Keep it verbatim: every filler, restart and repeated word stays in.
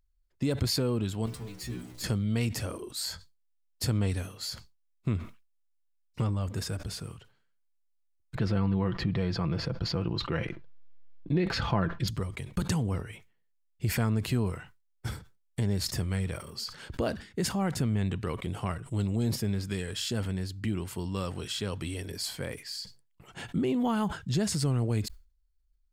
The episode is one twenty-two. Tomatoes. Tomatoes. Hmm. I love this episode because I only worked two days on this episode. It was great. Nick's heart is broken, but don't worry. He found the cure, and it's tomatoes. But it's hard to mend a broken heart when Winston is there shoving his beautiful love with Shelby in his face. Meanwhile, Jess is on her way to